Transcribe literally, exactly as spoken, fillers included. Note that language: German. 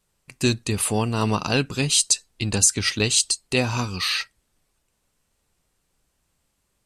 Der Vorname Albrecht in das Geschlecht der Harsch.